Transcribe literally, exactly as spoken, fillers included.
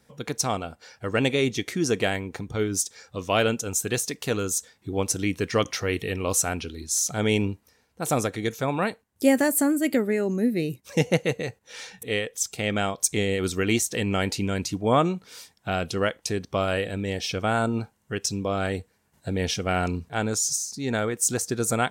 The Katana, a renegade Yakuza gang composed of violent and sadistic killers who want to lead the drug trade in Los Angeles. I mean, that sounds like a good film, right? Yeah, that sounds like a real movie. It came out, it was released in nineteen ninety-one, uh, directed by Amir Shavan, written by Amir Shavan, and it's, you know, it's listed as an